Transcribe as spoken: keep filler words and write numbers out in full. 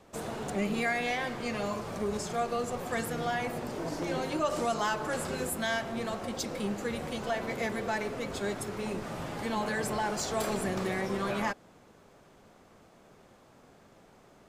And here I am, you know, through the struggles of prison life. You know, you go through a lot. Prison is not, you know, pitchy pink, pretty pink like everybody picture it to be. You know, there's a lot of struggles in there. You know, you have